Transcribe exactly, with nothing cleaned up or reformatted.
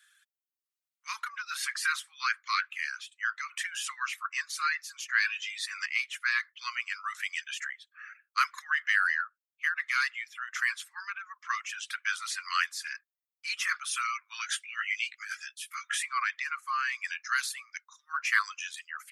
Welcome to the Successful Life Podcast, your go-to source for insights and strategies in the H V A C, plumbing, and roofing industries. I'm Corey Barrier, here to guide you through transformative approaches to business and mindset. Each episode will explore unique methods focusing on identifying and addressing the core challenges in your field.